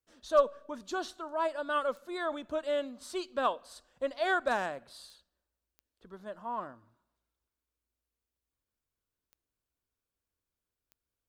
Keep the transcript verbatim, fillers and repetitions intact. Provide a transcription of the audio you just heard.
So with just the right amount of fear, we put in seat belts and airbags to prevent harm.